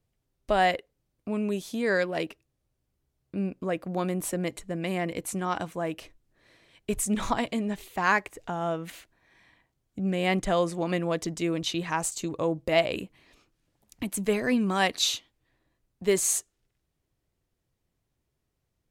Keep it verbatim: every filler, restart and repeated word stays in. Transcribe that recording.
But when we hear like m- like woman submit to the man, it's not of like, it's not in the fact of man tells woman what to do and she has to obey. It's very much this